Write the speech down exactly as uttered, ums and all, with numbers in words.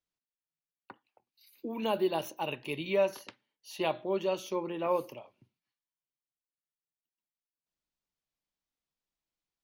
Una de las arquerías se apoya sobre la otra.